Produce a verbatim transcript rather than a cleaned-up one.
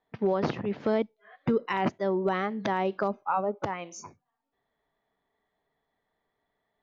was referred to as the Van Dyke of our times.